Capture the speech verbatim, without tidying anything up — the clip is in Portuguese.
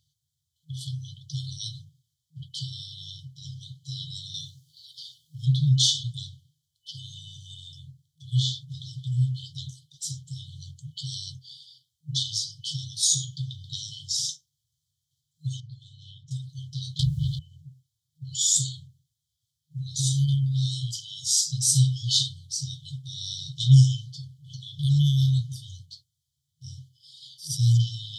o formato italiano, porque é uma ideia muito antiga que hoje ela é proibida na Praça Itália, porque dizem que ela solta um gás quando ela tem contato com o som. Ela solta um gás cancerígeno, sabe, de alimento, não é um alimento, né?